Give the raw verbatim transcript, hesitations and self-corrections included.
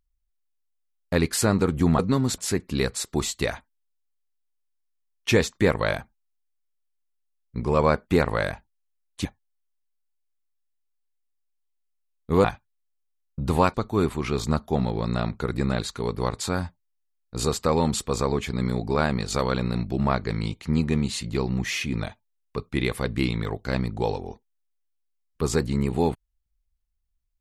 Александр Дюма. Одном из двадцати лет спустя. Часть первая. Глава первая. Т. В. Два покоев уже знакомого нам кардинальского дворца. За столом с позолоченными углами, заваленным бумагами и книгами, сидел мужчина, подперев обеими руками голову. Позади него